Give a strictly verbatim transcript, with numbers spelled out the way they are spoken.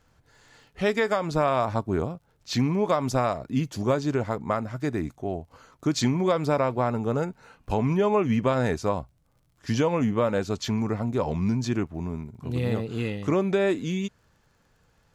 회계감사하고요. 직무감사 이 두 가지를만 하게 돼 있고 그 직무감사라고 하는 거는 법령을 위반해서 규정을 위반해서 직무를 한 게 없는지를 보는 거거든요. 예, 예. 그런데 이